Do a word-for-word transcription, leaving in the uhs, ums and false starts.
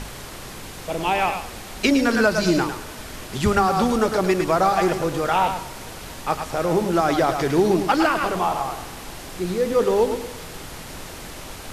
फरमाया इन्नल्लज़ीना युनादूनका मिन वराइल हुजुरात अक्सरुहुम ला याकिलून। अल्लाह फरमा रहा है कि ये जो लोग